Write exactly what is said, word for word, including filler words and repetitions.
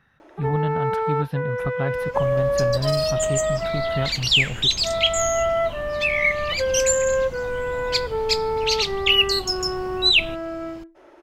Ionenantriebe sind im Vergleich zu konventionellen Raketentriebwerken sehr effektiv.